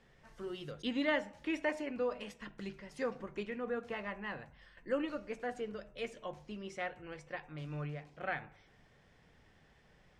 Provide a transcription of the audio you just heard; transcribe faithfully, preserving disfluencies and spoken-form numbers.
fluidos. Y dirás, ¿qué está haciendo esta aplicación? Porque yo no veo que haga nada. Lo único que está haciendo es optimizar nuestra memoria RAM.